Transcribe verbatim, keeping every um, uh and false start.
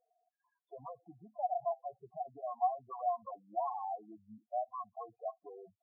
So most of you gotta help us to kind of get our minds around the why would you ever break up with